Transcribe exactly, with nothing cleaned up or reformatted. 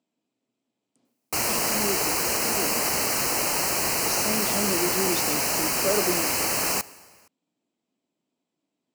At the same time that we do these things, it's incredibly